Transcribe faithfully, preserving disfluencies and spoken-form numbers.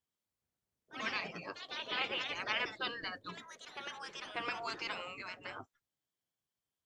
मैं नहीं यार, मैंने सुन लिया तू। फिर मैं बोलती रहूंगी वरना।